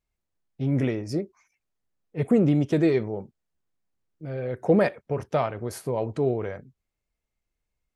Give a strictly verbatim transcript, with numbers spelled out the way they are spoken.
inglesi, e quindi mi chiedevo eh, com'è portare questo autore